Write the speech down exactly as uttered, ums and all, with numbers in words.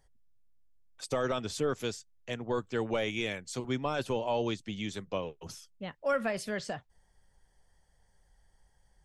start on the surface and work their way in. So we might as well always be using both. Yeah, or vice versa.